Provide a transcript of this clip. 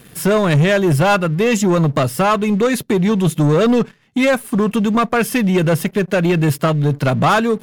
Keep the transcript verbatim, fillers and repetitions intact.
A ação é realizada desde o ano passado em dois períodos do ano e é fruto de uma parceria da Secretaria de Estado de Trabalho,